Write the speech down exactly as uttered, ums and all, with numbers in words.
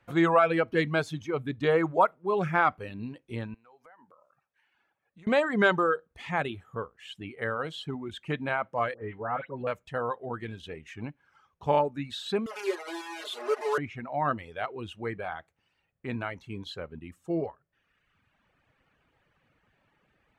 The O'Reilly Update message of the day: what will happen in November? You may remember Patty Hearst, the heiress who was kidnapped by a radical left terror organization called the Symbionese Liberation Army. That was way back in nineteen seventy-four.